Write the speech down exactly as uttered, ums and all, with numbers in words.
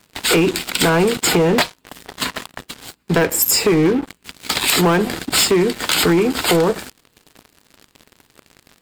eight, nine, ten. That's two. one, two, three, four,